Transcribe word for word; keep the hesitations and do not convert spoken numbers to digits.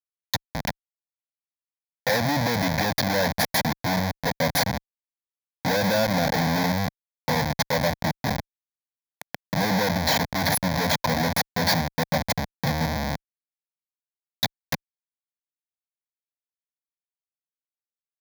Everybody get right to own property, whether na alone or with other people. Nobody suppose to just collect person property anyhow.